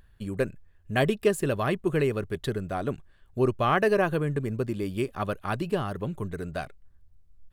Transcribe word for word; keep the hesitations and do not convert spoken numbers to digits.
யுடன் நடிக்க சில வாய்ப்புகளை அவர் பெற்றிருந்தாலும், ஒரு பாடகராக வேண்டும் என்பதிலேயே அவர் அதிக ஆர்வம் கொண்டிருந்தார்.